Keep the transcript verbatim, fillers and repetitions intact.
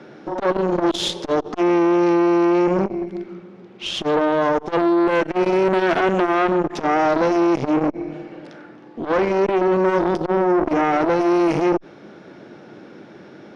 المستقيم صراط الذين أنعمت عليهم غير المغضوب عليهم